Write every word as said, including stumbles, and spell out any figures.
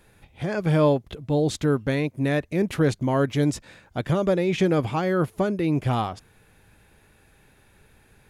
have helped bolster bank net interest margins, a combination of higher funding costs